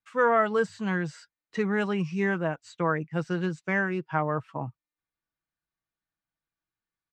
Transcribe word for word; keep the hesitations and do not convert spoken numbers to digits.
for our listeners to really hear that story because it is very powerful.